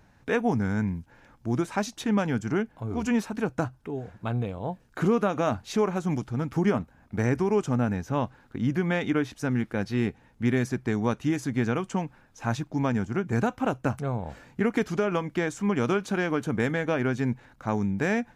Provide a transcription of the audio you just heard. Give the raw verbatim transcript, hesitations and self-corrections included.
빼고는 모두 사십칠만여 주를 어휴, 꾸준히 사들였다. 또 맞네요. 그러다가 시월 하순부터는 돌연 매도로 전환해서 이듬해 일월 십삼일까지 미래에셋대우와 디에스 계좌로 총 사십구만여 주를 내다 팔았다. 어. 이렇게 두 달 넘게 이십팔 차례에 걸쳐 매매가 이뤄진 가운데